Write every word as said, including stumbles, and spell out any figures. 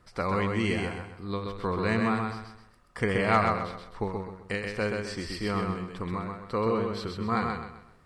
Hasta hoy día, los problemas creados por esta decisión de tomar todo en sus manos